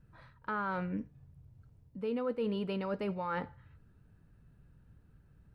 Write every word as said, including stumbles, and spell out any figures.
Um, they know what they need. They know what they want.